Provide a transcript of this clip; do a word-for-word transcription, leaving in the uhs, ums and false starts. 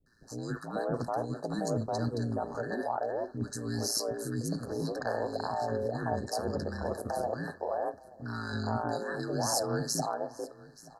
For part of the boat was we jumped in the water, which was freezing cold. I had never experienced that before. Um, yeah, it was honestly